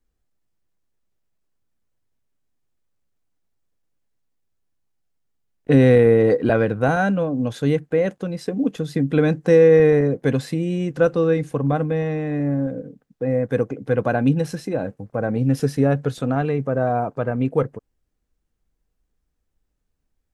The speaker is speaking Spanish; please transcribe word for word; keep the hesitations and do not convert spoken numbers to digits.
Eh, la verdad no, no soy experto ni sé mucho, simplemente, pero sí trato de informarme, eh, pero, que- pero para mis necesidades, pues, para mis necesidades personales y para, para mi cuerpo.